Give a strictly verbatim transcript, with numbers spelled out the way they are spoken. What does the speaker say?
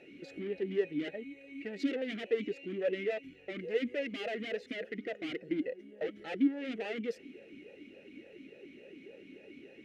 School चाहिए दिया है। फिर है यहाँ पे एक स्कूल बनेगा और यहीं पे बारह हजार स्क्वायर फीट का पार्क भी है। और अभी वो लगाएंगे